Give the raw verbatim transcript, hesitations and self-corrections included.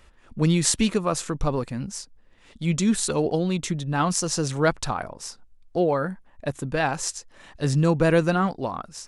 When you speak of us Republicans, you do so only to denounce us as reptiles, or, at the best, as no better than outlaws.